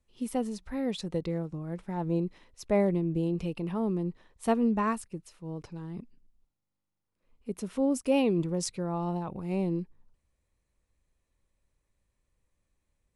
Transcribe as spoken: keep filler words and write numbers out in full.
He says his prayers to the dear Lord for having spared him being taken home, and seven baskets full tonight. It's a fool's game to risk your all that way, and